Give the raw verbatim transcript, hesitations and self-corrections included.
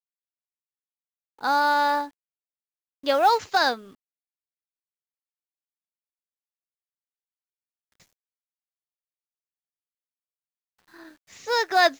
呃，牛肉粉，四个字，